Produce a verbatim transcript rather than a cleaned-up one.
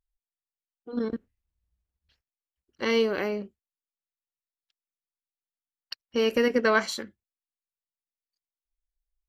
مم. ايوه ايوه. هي كده كده وحشة.